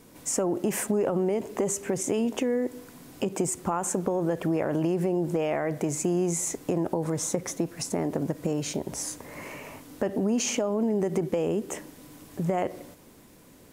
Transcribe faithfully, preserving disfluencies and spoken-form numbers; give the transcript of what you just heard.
So if we omit this procedure, it is possible that we are leaving there disease in over sixty percent of the patients. But we've shown in the debate that